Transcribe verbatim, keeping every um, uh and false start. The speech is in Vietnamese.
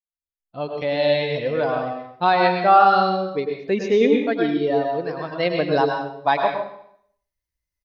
OK, hiểu rồi. Thôi em có việc tí xíu, có gì, à, bữa nào anh em mình làm vài cốc